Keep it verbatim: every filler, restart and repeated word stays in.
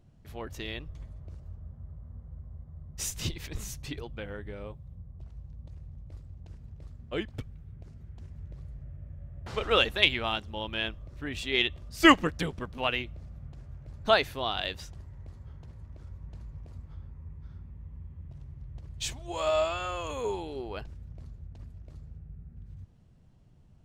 fourteen. Steven Spielbergo. Hype. But really, thank you, Hans Mole, man. Appreciate it. Super duper, buddy. High fives. Whoa!